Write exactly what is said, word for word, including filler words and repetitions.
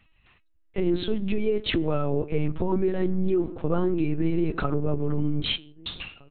Ensujju y'ekiwaawo empoomera nnyo kubanga ebeera ekaluba bulungi.